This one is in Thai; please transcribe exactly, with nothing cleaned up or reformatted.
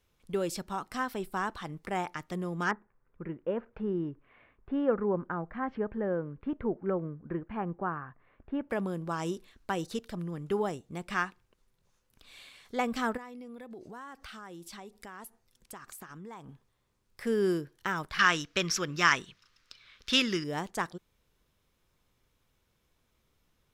โดยเฉพาะค่าไฟฟ้าผันแปรอัตโนมัติหรือ เอฟ ที ที่รวมเอาค่าเชื้อเพลิงที่ถูกลงหรือแพงกว่าที่ประเมินไว้ไปคิดคำนวณด้วยนะคะแหล่งข่าวรายหนึ่งระบุว่าไทยใช้ก๊าซจากสามแหล่งคืออ่าวไทยเป็นส่วนใหญ่ที่เหลือจาก